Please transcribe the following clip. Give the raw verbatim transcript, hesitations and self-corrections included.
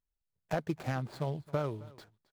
Epicancel Fold.